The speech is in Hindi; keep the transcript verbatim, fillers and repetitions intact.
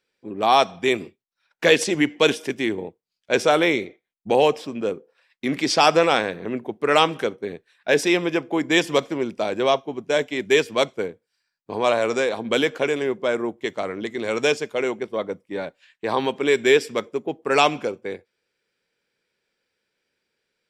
रात दिन कैसी भी परिस्थिति हो, ऐसा नहीं, बहुत सुंदर इनकी साधना है, हम इनको प्रणाम करते हैं। ऐसे ही हमें जब कोई देशभक्त मिलता है, जब आपको बताया कि देशभक्त है, तो हमारा हृदय, हम भले खड़े नहीं हो पाए रोग के कारण, लेकिन हृदय से खड़े होकर स्वागत किया है कि हम अपने देशभक्त को प्रणाम करते हैं।